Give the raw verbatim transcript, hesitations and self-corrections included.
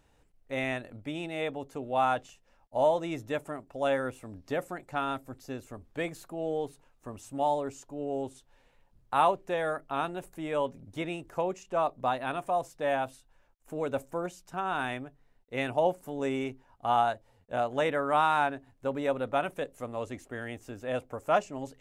And being able to watch all these different players from different conferences, from big schools, from smaller schools, out there on the field getting coached up by N F L staffs for the first time, and hopefully uh, uh, later on they'll be able to benefit from those experiences as professionals